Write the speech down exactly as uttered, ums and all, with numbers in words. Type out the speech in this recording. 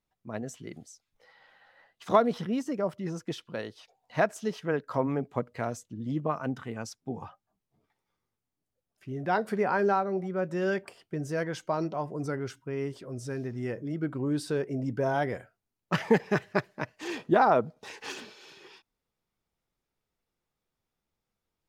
meines Lebens. Ich freue mich riesig auf dieses Gespräch. Herzlich willkommen im Podcast, lieber Andreas Buhr. Vielen Dank für die Einladung, lieber Dirk. Ich bin sehr gespannt auf unser Gespräch und sende dir liebe Grüße in die Berge. Ja,